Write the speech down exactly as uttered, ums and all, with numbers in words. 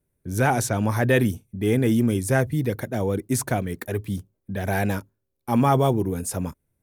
Za a samu hadari da yanayi mai zafi da kaɗawar iska mai ƙarfi da rana, amma babu ruwan sama.